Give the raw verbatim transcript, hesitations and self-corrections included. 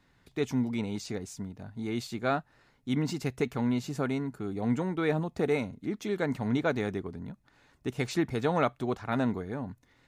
이십 대 중국인 A씨가 있습니다. 이 A씨가 임시 재택 격리 시설인 그 영종도의 한 호텔에 일주일간 격리가 돼야 되거든요. 근데 객실 배정을 앞두고 달아난 거예요.